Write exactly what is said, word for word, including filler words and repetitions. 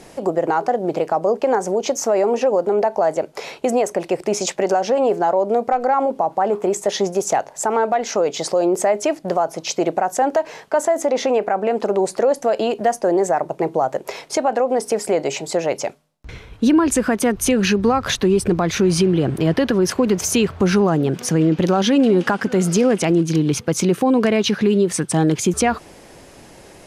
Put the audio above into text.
Губернатор Дмитрий Кобылкин озвучит в своем ежегодном докладе. Из нескольких тысяч предложений в народную программу попали триста шестьдесят. Самое большое число инициатив, двадцать четыре процента, касается решения проблем трудоустройства и достойной заработной платы. Все подробности в следующем сюжете. Ямальцы хотят тех же благ, что есть на Большой земле. И от этого исходят все их пожелания. Своими предложениями, как это сделать, они делились по телефону горячих линий, в социальных сетях.